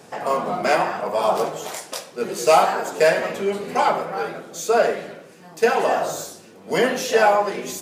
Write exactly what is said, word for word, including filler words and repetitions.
On the Mount of Olives, the disciples came unto him privately, saying, Tell us, when shall these